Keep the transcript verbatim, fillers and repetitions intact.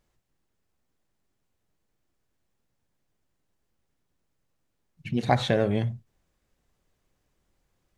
مش مدحت شلبي يعني.